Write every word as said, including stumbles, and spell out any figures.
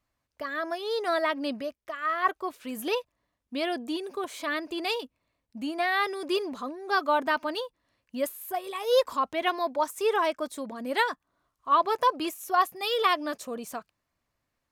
कामै नलाग्ने बेकारको फ्रिजले मेरो दिनको शान्ति नै दिनानुदिन भङ्ग गर्दा पनि यसैलाई खपेर म बसिरहेको छु भनेर अब त विश्वास नै लाग्न छोडिसक्यो।